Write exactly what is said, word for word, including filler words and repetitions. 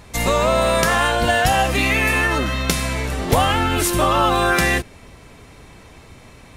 For I love you once more.